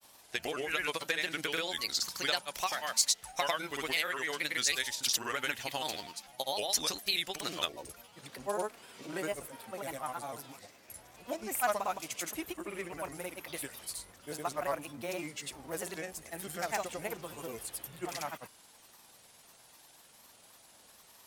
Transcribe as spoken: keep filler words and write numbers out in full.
They boarded up abandoned buildings, cleaned up parks, hardened with area organizations to rent homes, all to let people know. You can work, live, and when this type of object, people really want to make a difference. There's not going to engage residents and who have neighborhoods.